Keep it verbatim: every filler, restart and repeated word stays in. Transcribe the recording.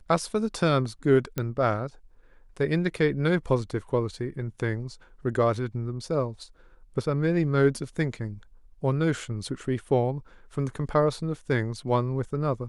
As for the terms good and bad, they indicate no positive quality in things regarded in themselves, but are merely modes of thinking, or notions which we form from the comparison of things one with another.